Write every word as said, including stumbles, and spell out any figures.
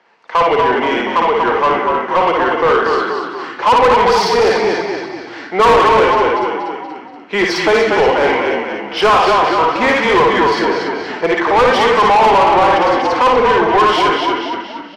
Come with your need, come with your hunger, come with your thirst. Come when you sin. Know that He is faithful and just to forgive you of your sins and to cleanse you from all unrighteousness. Come with your worship.